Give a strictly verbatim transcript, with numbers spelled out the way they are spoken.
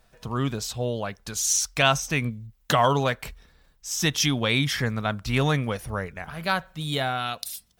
through this whole like disgusting garlic situation that I'm dealing with right now. I got the uh,